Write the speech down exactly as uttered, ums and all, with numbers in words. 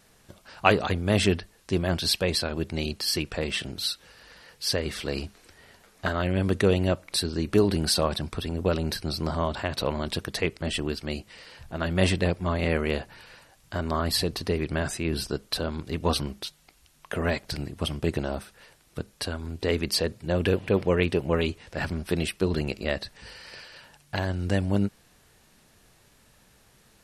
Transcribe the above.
I, I measured the amount of space I would need to see patients safely. And I remember going up to the building site and putting the Wellingtons and the hard hat on, and I took a tape measure with me, and I measured out my area, and I said to David Matthews that um, it wasn't correct and it wasn't big enough. But um, David said, no, don't don't worry, don't worry, they haven't finished building it yet. And then when